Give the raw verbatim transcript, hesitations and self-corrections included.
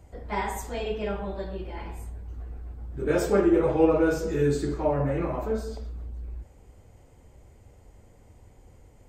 The best way to get a hold of you guys? The best way to get a hold of us is to call our main office.